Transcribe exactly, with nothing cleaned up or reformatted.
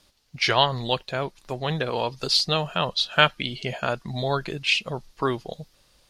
John looked out the window of the snow house, happy he had mortgage approval.